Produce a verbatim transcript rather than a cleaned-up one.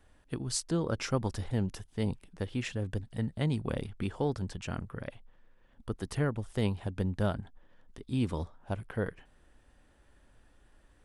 It was still a trouble to him to think that he should have been in any way beholden to John Grey, but the terrible thing had been done. The evil had occurred.